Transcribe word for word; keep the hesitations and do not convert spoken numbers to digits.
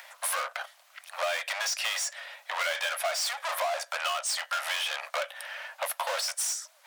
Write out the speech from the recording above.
verb. Like, in this case, it would identify supervise, but not supervision. But, of course, it's